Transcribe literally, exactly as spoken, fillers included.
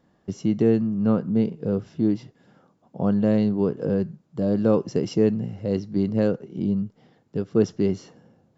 accident not make a fuss online would a dialogue session has been held in the first place